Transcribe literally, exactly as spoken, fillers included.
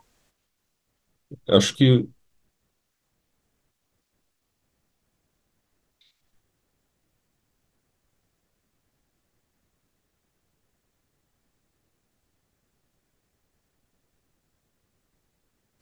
Acho que